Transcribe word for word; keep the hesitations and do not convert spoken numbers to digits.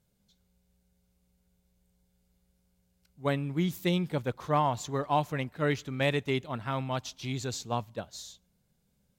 When we think of the cross, we're often encouraged to meditate on how much Jesus loved us.